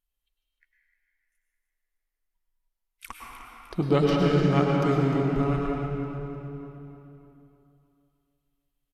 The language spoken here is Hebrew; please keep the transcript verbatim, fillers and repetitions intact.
תודה שהאזנתם לפרק.